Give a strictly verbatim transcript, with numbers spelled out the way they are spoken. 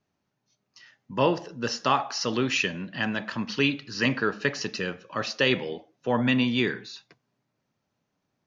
Both the stock solution and the complete Zinker fixative are stable for many years.